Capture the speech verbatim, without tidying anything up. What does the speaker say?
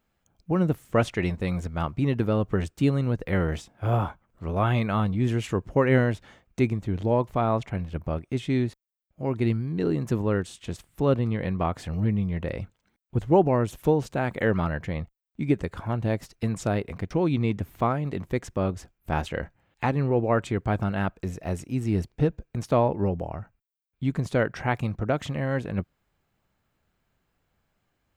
One of the frustrating things about being a developer is dealing with errors. Ugh, relying on users to report errors, digging through log files, trying to debug issues, or getting millions of alerts just flooding your inbox and ruining your day. With Rollbar's full stack error monitoring, you get the context, insight, and control you need to find and fix bugs faster. Adding Rollbar to your Python app is as easy as pip install Rollbar. You can start tracking production errors and